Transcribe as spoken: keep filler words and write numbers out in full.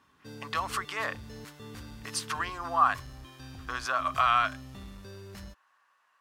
And don't forget, it's three in one. There's a, uh,